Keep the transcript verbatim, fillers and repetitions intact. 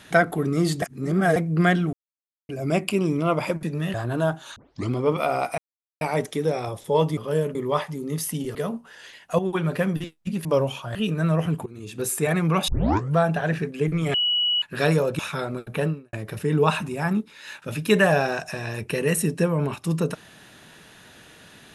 بتاع الكورنيش ده من اجمل الاماكن اللي انا بحب دماغي. يعني انا لما ببقى قاعد كده فاضي غير لوحدي ونفسي جو، اول مكان بيجي في بروحها يعني ان انا اروح الكورنيش. بس يعني ما بروحش بقى، انت عارف الدنيا غاليه واجيب مكان كافيه لوحدي يعني. ففي كده آه، كراسي بتبقى محطوطه